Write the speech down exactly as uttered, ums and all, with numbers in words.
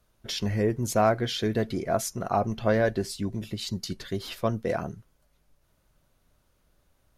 Die deutsche Heldensage schildert die ersten Abenteuer des jugendlichen Dietrich von Bern.